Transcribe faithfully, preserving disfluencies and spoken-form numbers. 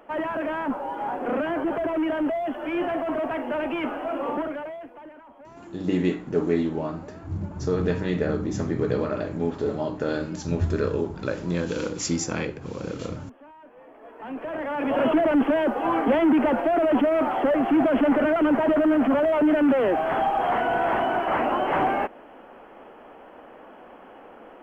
Llarga, recupera el Mirandés, pisa en contraatac de l'equip. Burgalès tallarà fort. Live it the way you want. So definitely there will be some people that want to like move to the mountains, move to the like near the seaside or whatever. Encara que l'arbitració ha avançat i ha indicat fora de joc, situació reglamentària d'un jugador del Mirandés.